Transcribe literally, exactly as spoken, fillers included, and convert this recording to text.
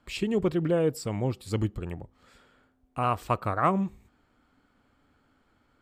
вообще не употребляется, можете забыть про него. А факарам